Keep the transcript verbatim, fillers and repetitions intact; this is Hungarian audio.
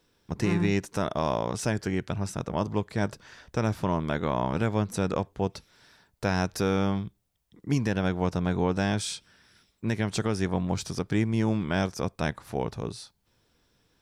a tévét, mm. a számítógépen használtam adblockert, telefonon meg a Revanced appot, tehát ö, mindenre meg volt a megoldás. Nekem csak azért van most az a prémium, mert adták a Foldhoz.